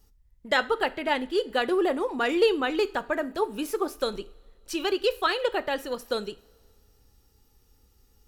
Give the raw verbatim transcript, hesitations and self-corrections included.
డబ్బు కట్టడానికి గడువులను మళ్లీ మళ్లీ తప్పడంతో విసుగొస్తోంది. చివరికి ఫైన్లు కట్టాల్సి వస్తోంది.